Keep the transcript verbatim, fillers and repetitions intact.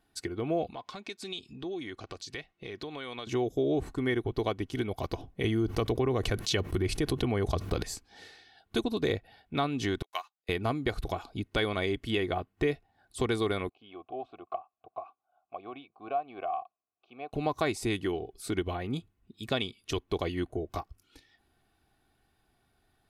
ですけれども、まあ、簡潔にどういう形で、えー、どのような情報を含めることができるのかといったところがキャッチアップできてとても良かったです。ということで、何十とか、えー、何百とかいったような エーピーアイ があって、それぞれのキーをどうするかとか、まあ、よりグラニュラー、きめ細かい制御をする場合に、いかに ジョット が有効か。